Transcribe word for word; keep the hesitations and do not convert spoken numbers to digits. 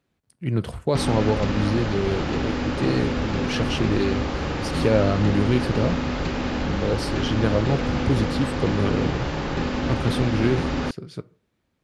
Une autre fois sans avoir abusé de, de réécouter, euh, chercher les, ce qui a amélioré, et cetera. Bah, c'est généralement plus positif comme euh, impression que j'ai. Ça, ça-